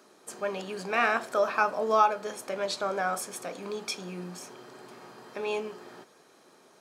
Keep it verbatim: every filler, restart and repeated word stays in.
When they use math, they'll have a lot of this dimensional analysis that you need to use. I mean,